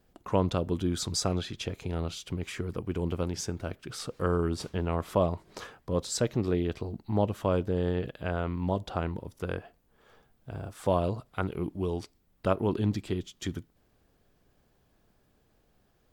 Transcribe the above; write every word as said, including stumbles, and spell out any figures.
Crontab will do some sanity checking on it to make sure that we don't have any syntax errors in our file. But secondly, it'll modify the um, mod time of the uh, file, and it will that will indicate to the